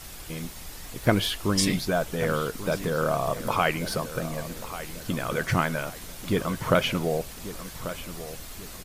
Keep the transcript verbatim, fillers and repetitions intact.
it kind of screams that they're that they're uh, hiding something, and you know they're trying to get impressionable, get impressionable.